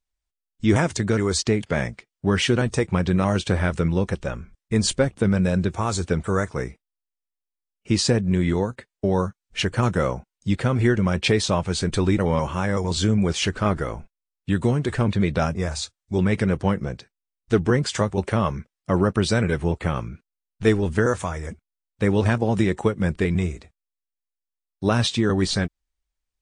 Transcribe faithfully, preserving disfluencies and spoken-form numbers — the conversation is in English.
You have to go to a state bank. Where should I take my dinars to have them look at them, inspect them and then deposit them correctly? He said New York, or Chicago. You come here to my Chase office in Toledo, Ohio. We'll Zoom with Chicago. You're going to come to me. Yes, we'll make an appointment. The Brinks truck will come, a representative will come. They will verify it. They will have all the equipment they need. Last year we sent